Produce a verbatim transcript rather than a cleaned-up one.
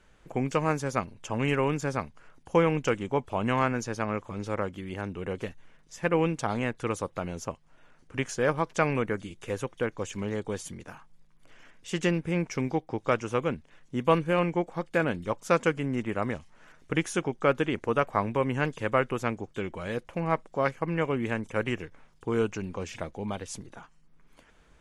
공정한 세상, 정의로운 세상, 포용적이고 번영하는 세상을 건설하기 위한 노력에 새로운 장에 들어섰다면서 브릭스의 확장 노력이 계속될 것임을 예고했습니다. 시진핑 중국 국가주석은 이번 회원국 확대는 역사적인 일이라며 브릭스 국가들이 보다 광범위한 개발도상국들과의 통합과 협력을 위한 결의를 보여준 것이라고 말했습니다.